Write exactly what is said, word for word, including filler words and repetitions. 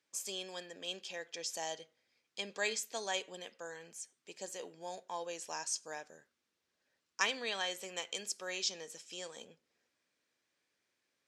scene when the main character said, "Embrace the light when it burns, because it won't always last forever." I'm realizing that inspiration is a feeling.